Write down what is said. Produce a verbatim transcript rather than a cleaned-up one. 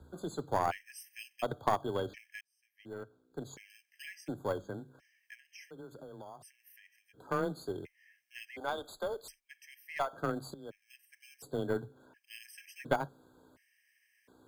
supply, the population, your consumer inflation, triggers a loss of currency. The United States, fiat currency and standard back